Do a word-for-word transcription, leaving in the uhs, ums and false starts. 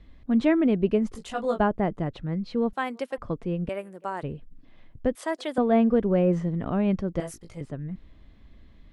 When Germany begins to trouble about that Dutchman, she will find difficulty in getting the body. But such are the languid ways of an Oriental despotism.